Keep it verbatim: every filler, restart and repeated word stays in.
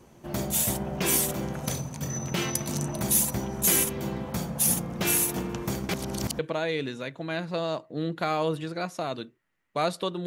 Pra eles, aí começa um caos desgraçado. Quase todo